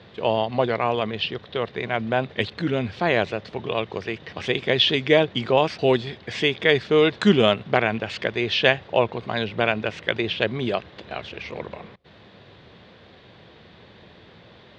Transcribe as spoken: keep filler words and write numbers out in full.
A magyar állam és jogtörténetben egy külön fejezet foglalkozik a székelységgel. Igaz, hogy Székelyföld külön berendezkedése, alkotmányos berendezkedése miatt elsősorban.